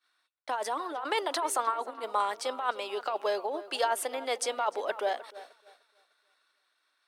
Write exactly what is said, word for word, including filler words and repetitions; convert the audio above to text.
ဒါကြောင့်လာမယ့်၂၀၁၅ခုနှစ်မှာကျင်းပမယ့်ရွေးကောက်ပွဲကို ပီ အာರ್ စနစ်နဲ့ကျင်းပဖို့အတွက်